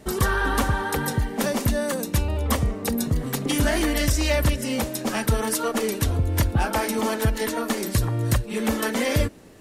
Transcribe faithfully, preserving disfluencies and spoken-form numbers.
The way you see everything, I got a scope. I buy you another love. You know my name.